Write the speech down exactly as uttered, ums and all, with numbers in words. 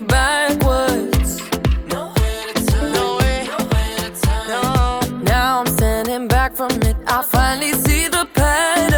backwards. Nowhere to turn, nowhere, nowhere to turn. No. Now I'm standing back from it. I finally see the pattern.